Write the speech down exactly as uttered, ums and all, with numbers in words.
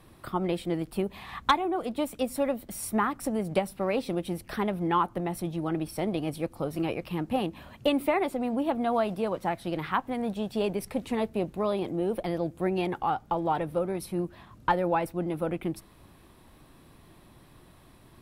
combination of the two. I don't know, it just, it sort of smacks of this desperation, which is kind of not the message you want to be sending as you're closing out your campaign. In fairness, I mean, we have no idea what's actually going to happen in the G T A. This could turn out to be a brilliant move, and it'll bring in a, a lot of voters who otherwise wouldn't have voted.